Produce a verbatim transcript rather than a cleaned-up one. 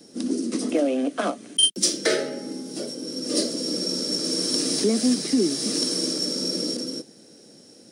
Going up. Level two.